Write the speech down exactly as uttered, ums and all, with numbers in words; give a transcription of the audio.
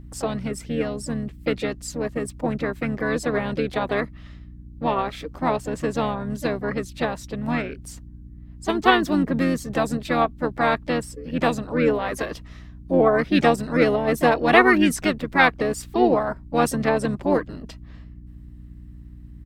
on his heels and fidgets with his pointer fingers around each other. Wash crosses his arms over his chest and waits. Sometimes when Caboose doesn't show up for practice, he doesn't realize it. Or he doesn't realize that whatever he skipped to practice for wasn't as important.